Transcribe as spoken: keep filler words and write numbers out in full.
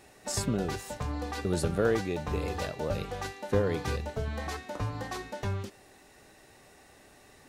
Smooth. It was a very good day that way. Very good.